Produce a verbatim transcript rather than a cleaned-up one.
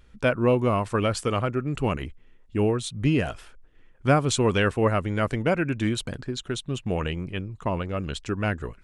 That Rogaw for less than one hundred twenty. Yours, B F Vavasor, therefore, having nothing better to do, spent his Christmas morning in calling on Mister Magruin.